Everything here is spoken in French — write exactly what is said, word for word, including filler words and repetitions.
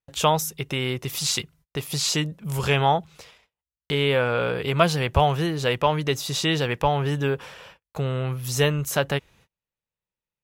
chance et t'es, t'es fiché. T'es fiché vraiment. Et, euh, et moi, j'avais pas envie. J'avais pas envie d'être fiché. J'avais pas envie de, qu'on vienne s'attaquer.